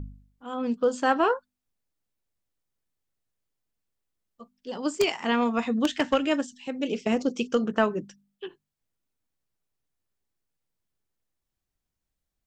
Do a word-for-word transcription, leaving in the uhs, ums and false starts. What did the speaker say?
اه من كل سبعة. لا بصي انا ما بحبوش كفرجة، بس بحب الافيهات والتيك توك بتاعه جدا.